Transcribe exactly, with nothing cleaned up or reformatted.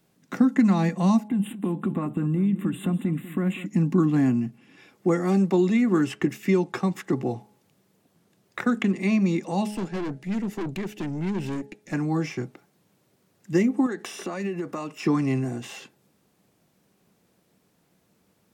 Kirk and I often spoke about the need for something fresh in Berlin, where unbelievers could feel comfortable. Kirk and Amy also had a beautiful gift in music and worship. They were excited about joining us.